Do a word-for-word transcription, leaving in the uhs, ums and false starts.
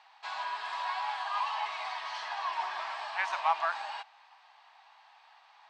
Here's a bumper.